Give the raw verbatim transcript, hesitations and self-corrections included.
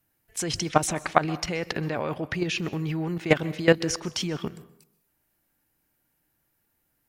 sich die Wasserqualität in der Europäischen Union, während wir diskutieren.